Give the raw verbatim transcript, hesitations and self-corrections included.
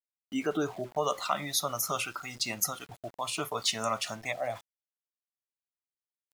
一个对湖泊的碳运算的测试可以检测这个湖泊是否起到了沉淀二氧化